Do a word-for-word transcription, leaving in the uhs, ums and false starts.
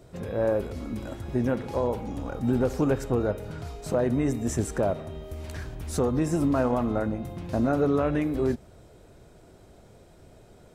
Uh, did not oh, do the full exposure, so I missed this scar. So this is my one learning. Another learning with